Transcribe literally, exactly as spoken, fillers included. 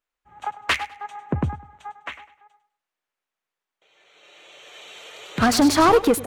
عشان شعرك يست...